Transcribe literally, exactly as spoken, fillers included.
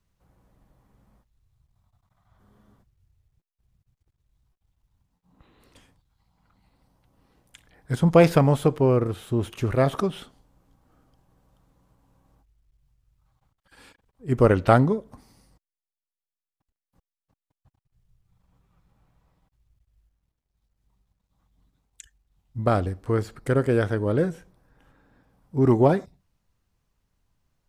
Es un país famoso por sus churrascos y por el tango. Vale, pues creo que ya sé cuál es. Uruguay.